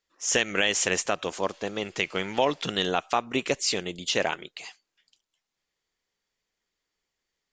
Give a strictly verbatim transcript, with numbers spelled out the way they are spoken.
Sembra essere stato fortemente coinvolto nella fabbricazione di ceramiche.